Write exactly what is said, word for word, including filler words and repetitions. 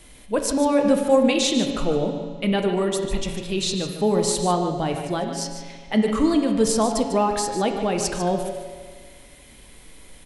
What's more, the formation of coal, in other words, the petrification of forests swallowed by floods, and the cooling of basaltic rocks likewise call